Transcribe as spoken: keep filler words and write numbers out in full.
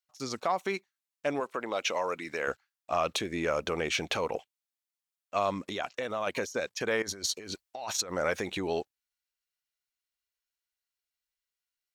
boxes of coffee, and we're pretty much already there uh, to the uh, donation total. Um, yeah, and like I said, today's is is awesome, and I think you will